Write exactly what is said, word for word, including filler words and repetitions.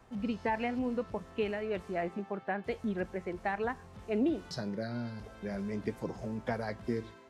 gritarle al mundo por qué la diversidad es importante y representarla en mí. Sandra realmente forjó un carácter